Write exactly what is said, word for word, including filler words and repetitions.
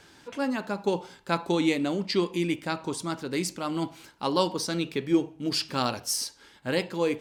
Klanja kako, kako je naučio ili kako smatra da je ispravno. Allahov poslanik je bio muškarac. Rekao je